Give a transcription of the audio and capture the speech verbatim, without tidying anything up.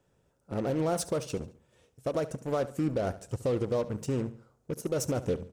Um, and last question, if I'd like to provide feedback to the Flow Development team, what's the best method?